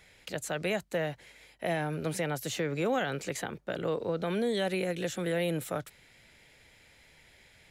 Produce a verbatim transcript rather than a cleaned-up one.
rättsarbete eh, de senaste tjugo åren till exempel. Och, och de nya regler som vi har infört